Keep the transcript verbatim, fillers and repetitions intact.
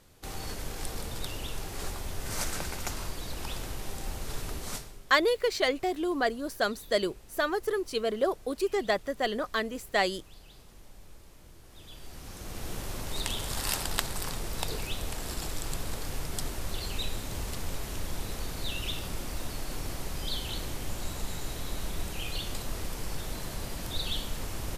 అనేక షెల్టర్లు మరియు సంస్థలు సంవత్సరం చివరిలో ఉచిత దత్తతలను అందిస్తాయి.